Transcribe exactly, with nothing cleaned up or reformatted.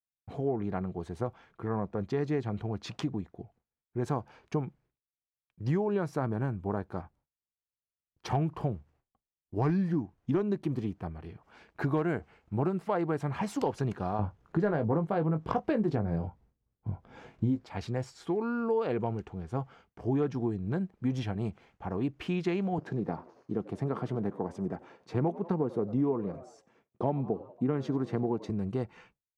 홀이라는 곳에서 그런 어떤 재즈의 전통을 지키고 있고, 그래서 좀 뉴올리언스 하면은 뭐랄까 정통, 원류 이런 느낌들이 있단 말이에요. 그거를 머런 파이브에서는 할 수가 없으니까. 그잖아요. 머런 파이브는 팝밴드잖아요. 어, 이 자신의 솔로 앨범을 통해서 보여주고 있는 뮤지션이 바로 이 피제이 모튼이다. 이렇게 생각하시면 될 것 같습니다. 제목부터 벌써 뉴올리언스, 검보 이런 식으로 제목을 짓는 게